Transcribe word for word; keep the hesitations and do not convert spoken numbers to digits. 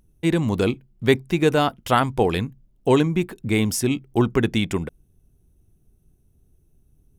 രണ്ടായിരം മുതൽ വ്യക്തിഗത ട്രാംപോളിൻ ഒളിമ്പിക് ഗെയിംസിൽ ഉൾപ്പെടുത്തിയിട്ടുണ്ട്.